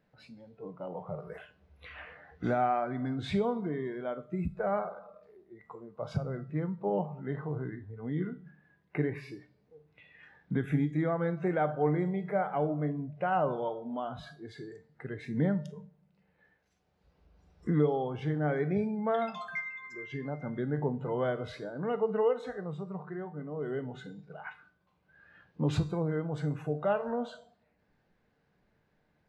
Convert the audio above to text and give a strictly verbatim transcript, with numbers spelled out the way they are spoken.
Nacimiento de Carlos Gardel. La dimensión de, del artista, eh, con el pasar del tiempo, lejos de disminuir, crece. Definitivamente la polémica ha aumentado aún más ese crecimiento. Lo llena de enigma, lo llena también de controversia. En una controversia que nosotros creo que no debemos entrar. Nosotros debemos enfocarnos